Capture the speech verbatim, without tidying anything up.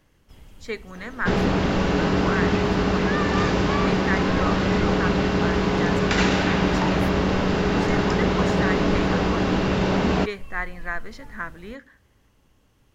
چگونه مفهوم معرفی کنید؟ بهترین راه تبدیل برای جذب مشتری چیست؟ چگونه مشتری پیدا کنید؟ بهترین روش تبلیغ